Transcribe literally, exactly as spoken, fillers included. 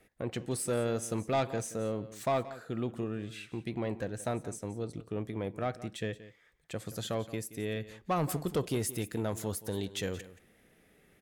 a început să, să-mi placă, să fac lucruri un pic mai interesante, să învăț lucruri un pic mai practice. Deci a fost așa o chestie... Ba, am făcut o chestie când am fost în liceu.